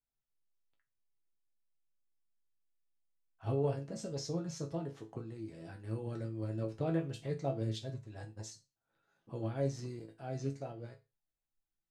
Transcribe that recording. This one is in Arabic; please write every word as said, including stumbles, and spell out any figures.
هو هندسة بس هو لسه طالب في الكلية، يعني هو لو لو طالع مش هيطلع بشهادة الهندسة. هو عايز ي- عايز يطلع